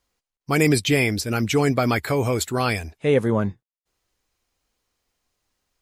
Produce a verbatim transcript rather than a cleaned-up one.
My name is James, and I'm joined by my co-host Ryan. Hey, everyone.